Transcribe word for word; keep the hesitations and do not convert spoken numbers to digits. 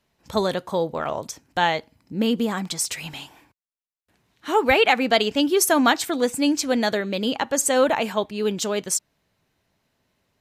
political world, but maybe I'm just dreaming. All right, everybody. Thank you so much for listening to another mini episode. I hope you enjoyed the